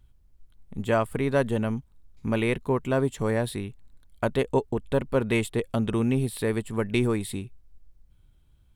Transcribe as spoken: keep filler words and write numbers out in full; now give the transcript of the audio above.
ਜਾਫ਼ਰੀ ਦਾ ਜਨਮ ਮਾਲੇਰਕੋਟਲਾ ਵਿੱਚ ਹੋਇਆ ਸੀ ਅਤੇ ਉਹ ਉੱਤਰ ਪ੍ਰਦੇਸ਼ ਦੇ ਅੰਦਰੂਨੀ ਹਿੱਸੇ ਵਿੱਚ ਵੱਡੀ ਹੋਈ ਸੀ।